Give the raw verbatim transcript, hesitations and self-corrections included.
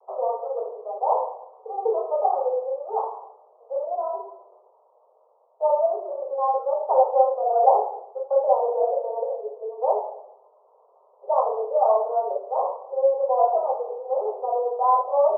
This is the bottom of the email. Now,